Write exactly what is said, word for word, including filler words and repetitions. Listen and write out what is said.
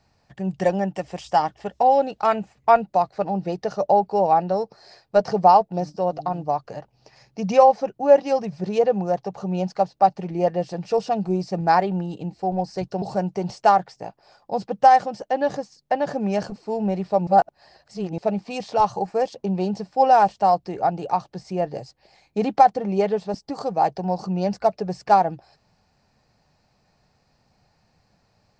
dringend te versterk, veral in die aan, aanpak van onwettige alkoholhandel wat geweldmisdaad aanwakker. Die D A veroordeel die wrede moord op gemeenskapspatrolleerders in Soshanguve se Marry Me Informal Settlement ten sterkste. Ons betuig ons innige, innige meegevoel met die van, van die vier slagoffers en wens 'n volle herstel toe aan die agt beseerdes. Hierdie patrolleerders was toegewyd om hul gemeenskap te beskerm